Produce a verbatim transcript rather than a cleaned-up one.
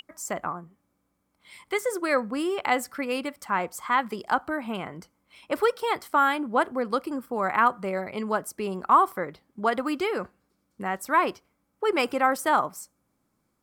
set on. This is where we as creative types have the upper hand. If we can't find what we're looking for out there in what's being offered, what do we do? That's right, we make it ourselves.